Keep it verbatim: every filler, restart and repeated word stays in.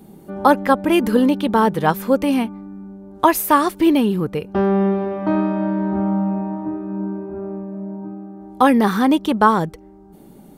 और कपड़े धुलने के बाद रफ होते हैं और साफ भी नहीं होते। और नहाने के बाद